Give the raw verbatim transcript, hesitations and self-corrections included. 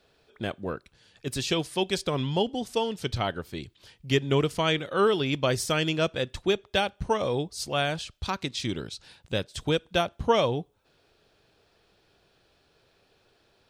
Network. It's a show focused on mobile phone photography. Get notified early by signing up at twip.pro slash pocket shooters. That's twip.pro